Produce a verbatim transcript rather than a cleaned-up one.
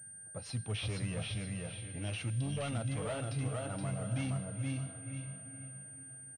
pasipo sheria. Inashuhudiwa na Torati na manabii